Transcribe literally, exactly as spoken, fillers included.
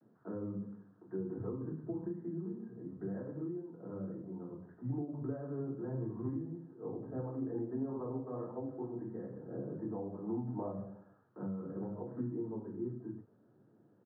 Um, de, de vuilnisexport is gegroeid, is blijven groeien. Uh, ik denk dat het team ook blijven, blijven groeien is, uh, op zijn manier. En ik denk dat we daar ook naar Antwoord moeten kijken. Hè. Het is al vernoemd, maar uh, hij was absoluut een van de eerste